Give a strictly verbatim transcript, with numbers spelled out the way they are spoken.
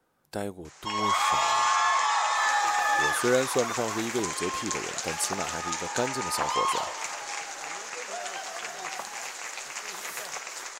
待过多少？我虽然算不上是一个有洁癖的人，但起码还是一个干净的小伙子啊。